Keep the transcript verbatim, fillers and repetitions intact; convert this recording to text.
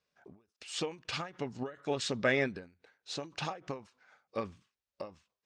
with some type of reckless abandon, some type of of of